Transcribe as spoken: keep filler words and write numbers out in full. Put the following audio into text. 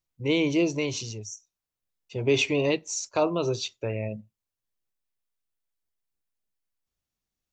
Ne yiyeceğiz, ne içeceğiz? Şimdi beş bin et kalmaz açıkta yani.